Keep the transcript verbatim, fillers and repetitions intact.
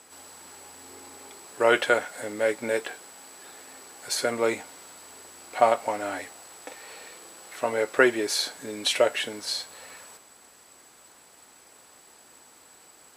rotor and magnet assembly, part one A. From our previous instructions,